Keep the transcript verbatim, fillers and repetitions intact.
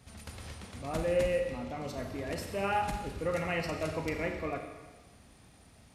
Vale, matamos aquí a esta. Espero que no me haya saltado el copyright con la